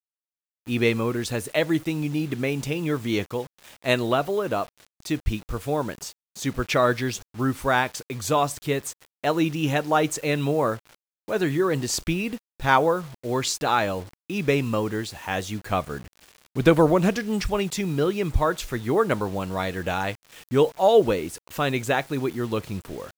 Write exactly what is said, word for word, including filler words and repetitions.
eBay Motors has everything you need to maintain your vehicle and level it up to peak performance. Superchargers, roof racks, exhaust kits, L E D headlights, and more. Whether you're into speed, power, or style, eBay Motors has you covered. With over one hundred twenty-two million parts for your number one ride or die, you'll always find exactly what you're looking for.